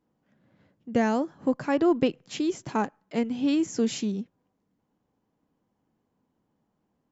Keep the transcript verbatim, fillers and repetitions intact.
Dell Hokkaido Baked Cheese Tart and Hei Sushi